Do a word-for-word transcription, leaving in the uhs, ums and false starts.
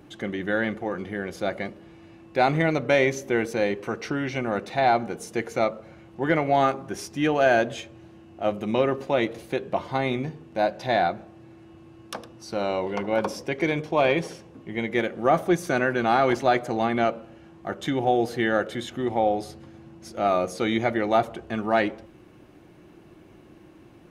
It's going to be very important here in a second. Down here on the base, there's a protrusion or a tab that sticks up. We're going to want the steel edge of the motor plate to fit behind that tab. So we're going to go ahead and stick it in place. You're going to get it roughly centered, and I always like to line up our two holes here, our two screw holes, uh, so you have your left and right.